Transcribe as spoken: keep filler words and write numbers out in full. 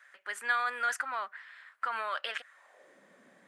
Pues no, no es como, como el